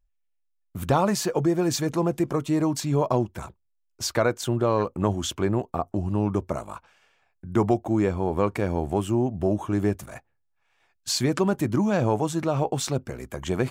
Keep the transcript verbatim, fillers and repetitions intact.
V dáli se objevily světlomety protijedoucího auta. Z karet sundal nohu z plynu a uhnul doprava. Do boku jeho velkého vozu bouchly větve. Světlomety druhého vozidla ho oslepily, takže ve